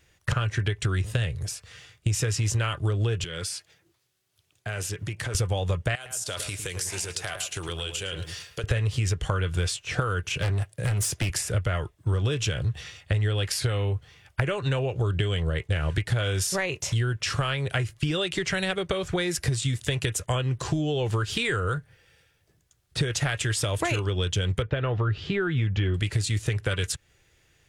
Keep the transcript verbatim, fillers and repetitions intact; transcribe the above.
contradictory things. He says he's not religious as it, because of all the bad stuff he thinks is attached to religion, but then he's a part of this church and and speaks about religion, and you're like, so I don't know what we're doing right now, because right. you're trying, I feel like you're trying to have it both ways, because you think it's uncool over here to attach yourself right. to a religion, but then over here you do because you think that it's